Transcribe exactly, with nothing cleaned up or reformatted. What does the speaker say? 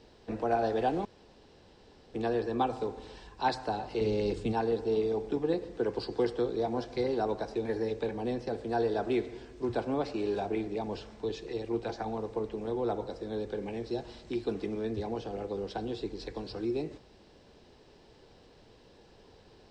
temporada de verano, finales de marzo hasta eh, finales de octubre, pero por supuesto, digamos que la vocación es de permanencia. Al final, el abrir rutas nuevas y el abrir, digamos, pues eh, rutas a un aeropuerto nuevo, la vocación es de permanencia y continúen, digamos, a lo largo de los años y que se consoliden.